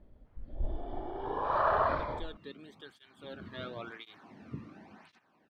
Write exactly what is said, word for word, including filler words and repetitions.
Temperature thermistor sensor have already